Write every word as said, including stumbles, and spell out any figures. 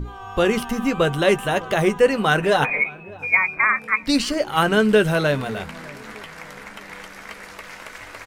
परिस्थिती बदलायचा काहीतरी मार्ग आहे. अतिशय आनंद झालाय मला.